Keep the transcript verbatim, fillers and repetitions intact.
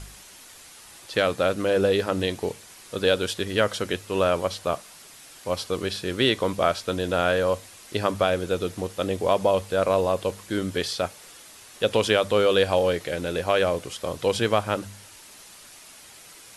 sieltä, että meillä ei ihan niinku, no tietysti jaksokin tulee vasta, vasta vissiin viikon päästä, niin nämä ei ole ihan päivitetyt, mutta niinku About ja rallaa top kympissä. Ja tosiaan toi oli ihan oikein, eli hajautusta on tosi vähän.